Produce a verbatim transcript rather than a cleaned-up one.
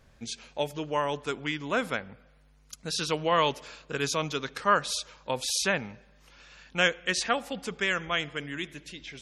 of the world that we live in. This is a world that is under the curse of sin. Now, it's helpful to bear in mind when you read the teacher's